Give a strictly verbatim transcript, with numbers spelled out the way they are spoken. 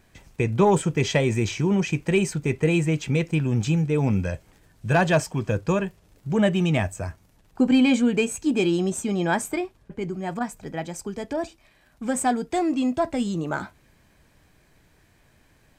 pe două sute șaizeci și unu și trei sute treizeci metri lungimi de undă. Dragi ascultători, bună dimineața! Cu prilejul deschiderii emisiunii noastre, pe dumneavoastră, dragi ascultători, vă salutăm din toată inima.